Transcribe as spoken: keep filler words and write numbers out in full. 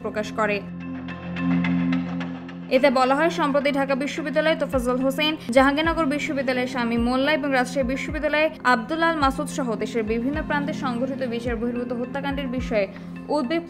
প্রকাশ করে। এতে বলা হয়, সম্প্রতি ঢাকা বিশ্ববিদ্যালয় তোফাজ্জল হোসেন, জাহাঙ্গীরনগর বিশ্ববিদ্যালয় স্বামী মোল্লা এবং রাজশাহী বিশ্ববিদ্যালয় আব্দুল আল মাসুদ সহ দেশের বিভিন্ন প্রান্তে সংঘটিত বিচার বহির্ভূত হত্যাকাণ্ডের বিষয়ে উদ্বেগ